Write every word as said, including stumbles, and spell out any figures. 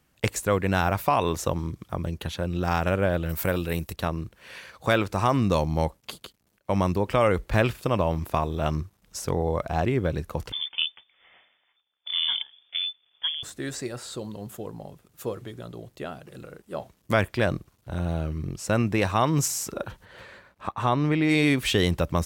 extraordinära fall som ja, men kanske en lärare eller en förälder inte kan själv ta hand om, och om man då klarar upp hälften av de fallen så är det ju väldigt gott. Det måste ju ses som någon form av förebyggande åtgärd eller ja. Verkligen. Um, sen det hans han vill ju i och för sig inte att man